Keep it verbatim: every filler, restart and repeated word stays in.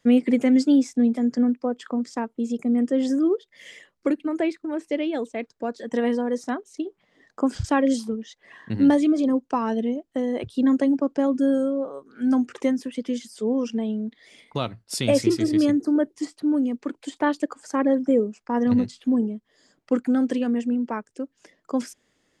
também acreditamos nisso. No entanto, tu não te podes confessar fisicamente a Jesus, porque não tens como aceder a ele, certo? Podes, através da oração, sim, confessar a Jesus. Uhum. Mas imagina, o padre uh, aqui não tem o papel de... não pretende substituir Jesus, nem... Claro, sim, é sim, simplesmente sim, sim, sim. uma testemunha, porque tu estás a confessar a Deus. O padre é uma uhum. testemunha, porque não teria o mesmo impacto confessar